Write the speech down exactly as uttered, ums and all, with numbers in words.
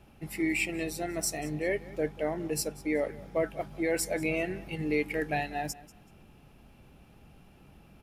When Confucianism ascended, the term disappeared, but appears again in later dynasties.